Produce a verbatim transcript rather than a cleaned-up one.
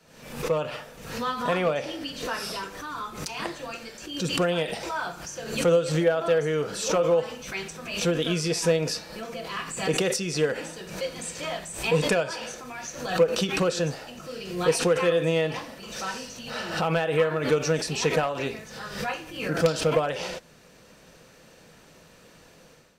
But anyway, just bring it. For those of you out there who struggle through the easiest things, it gets easier. It does. But keep pushing. It's worth it in the end. I'm out of here. I'm going to go drink some Shakeology, replenish my body.